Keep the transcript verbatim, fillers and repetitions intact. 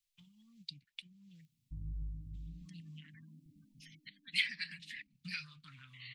Oh gitu. Oh iya. Nggak apa-apa nggak apa-apa.